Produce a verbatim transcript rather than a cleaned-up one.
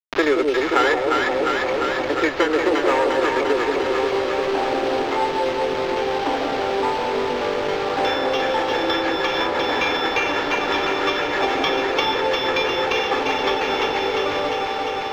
这里有个平台，还可以站得更高。